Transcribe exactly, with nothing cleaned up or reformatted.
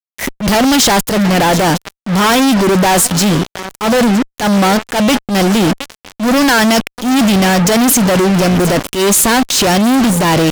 ಧರ್ಮಶಾಸ್ತ್ರಜ್ಞರಾದ Bhai Gurudas G ಅವರು ತಮ್ಮ ಕಬಿಟ್ನಲ್ಲಿ ಗುರುನಾನಕ್ ಈ ದಿನ ಜನಿಸಿದರು ಎಂಬುದಕ್ಕೆ ಸಾಕ್ಷ್ಯ ನೀಡಿದ್ದಾರೆ.